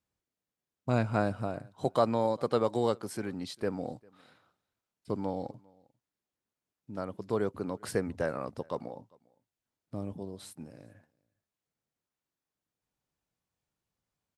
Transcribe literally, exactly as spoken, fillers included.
はいはいはい。他の、例えば語学するにしても、その、なるほど、努力の癖みたいなのとかも。なるほどっすね。